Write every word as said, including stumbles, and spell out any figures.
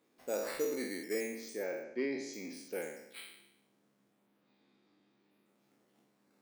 da sobrevivência desse instante.